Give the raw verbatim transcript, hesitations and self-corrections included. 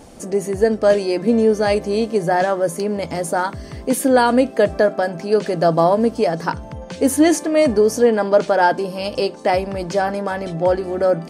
इस डिसीजन पर यह भी न्यूज आई थी कि ज़ारा वसीम ने ऐसा इस्लामिक कट्टरपंथियों के दबाव में किया था। इस लिस्ट में दूसरे नंबर पर आती हैं एक टाइम में जानी मानी बॉलीवुड और